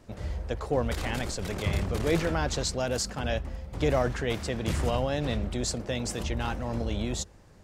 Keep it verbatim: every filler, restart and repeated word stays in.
the core mechanics of the game. But Wager Match just let us kind of get our creativity flowing and do some things that you're not normally used to.